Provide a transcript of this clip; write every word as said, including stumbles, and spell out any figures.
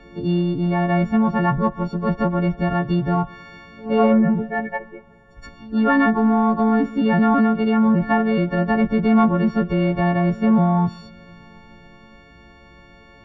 Y, y agradecemos a las dos, por supuesto, por este ratito. Eh, y bueno, como, como decía, no, no queríamos dejar de tratar este tema, por eso te, te agradecemos